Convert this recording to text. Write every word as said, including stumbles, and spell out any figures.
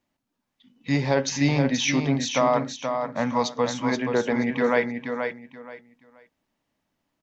He had seen the shooting star and was persuaded that a meteorite